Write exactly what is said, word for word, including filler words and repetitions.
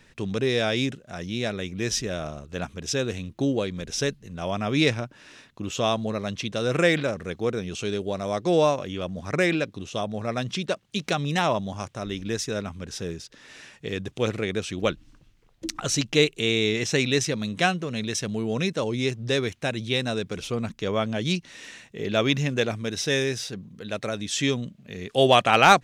Acostumbré a ir allí a la iglesia de las Mercedes en Cuba y Merced, en La Habana Vieja. Cruzábamos la lanchita de Regla, recuerden, yo soy de Guanabacoa, íbamos a Regla, cruzábamos la lanchita y caminábamos hasta la iglesia de las Mercedes. Eh, después regreso igual. Así que eh, esa iglesia me encanta, una iglesia muy bonita. Hoy es, debe estar llena de personas que van allí. Eh, la Virgen de las Mercedes, la tradición, eh, Obatalá,